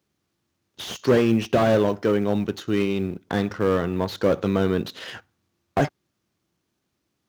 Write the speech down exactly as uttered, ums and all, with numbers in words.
strange dialogue going on between Ankara and Moscow at the moment. I